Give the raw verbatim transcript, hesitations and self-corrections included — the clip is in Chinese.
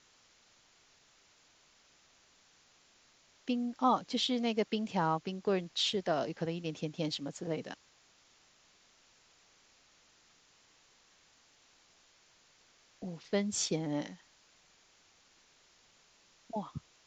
冰哦，就是那个冰条、冰棍吃的，有可能一点甜甜什么之类的。五分钱哎，哇，